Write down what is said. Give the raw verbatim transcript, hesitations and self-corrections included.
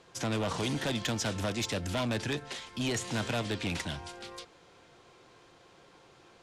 stanęła choinka licząca dwadzieścia dwa metry i jest naprawdę piękna.